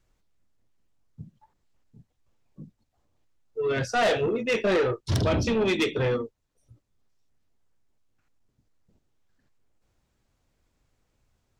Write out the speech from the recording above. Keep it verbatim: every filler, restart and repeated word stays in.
तो ऐसा है, मूवी देख रहे हो? कौन सी मूवी देख रहे हो?